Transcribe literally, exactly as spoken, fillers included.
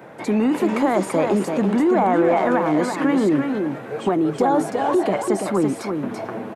to move the cursor into the blue area around the screen. When he does, he gets a sweet.